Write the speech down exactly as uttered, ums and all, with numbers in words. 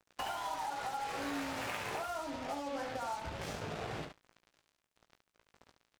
Oh, oh my God.